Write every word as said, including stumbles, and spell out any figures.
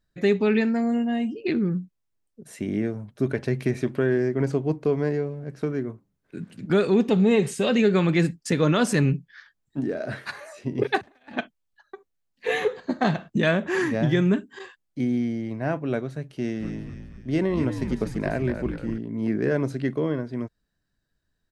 Estoy volviendo con una de Iquique, po. Sí, tú cachai que siempre con esos gustos medio exóticos. Gu- Gustos muy exóticos, como que se conocen. Ya, sí, ¿Ya? ¿Y qué ya. onda? Y nada, pues la cosa es que vienen y no sé qué cocinarles porque ni idea, no sé qué comen, así no.